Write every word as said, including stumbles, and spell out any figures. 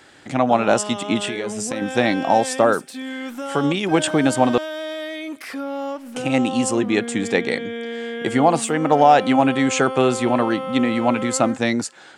I kind of wanted to ask each, each of you guys the same thing. I'll start. For me, Witch Queen is one of the can easily be a Tuesday game. If you want to stream it a lot, you want to do Sherpas, you want to re, you know, you want to do some things,